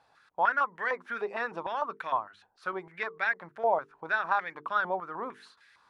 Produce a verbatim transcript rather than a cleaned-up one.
Why not break through the ends of all the cars so we can get back and forth without having to climb over the roofs?